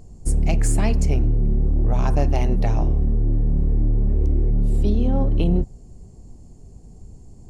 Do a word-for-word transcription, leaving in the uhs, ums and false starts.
Exciting rather than dull. Feel in